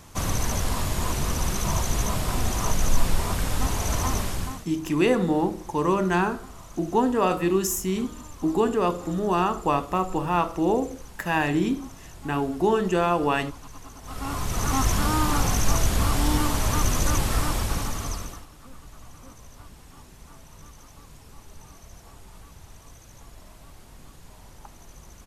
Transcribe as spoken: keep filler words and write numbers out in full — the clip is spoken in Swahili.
ikiwemo korona, ugonjwa wa virusi, ugonjwa wa kupumua kwa papo hapo kali na ugonjwa wa